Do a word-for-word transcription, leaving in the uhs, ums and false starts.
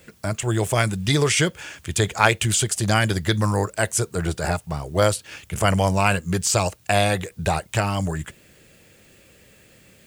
That's where you'll find the dealership. If you take I two sixty-nine to the Goodman Road exit, they're just a half mile west. You can find them online at mid south ag dot com, where you can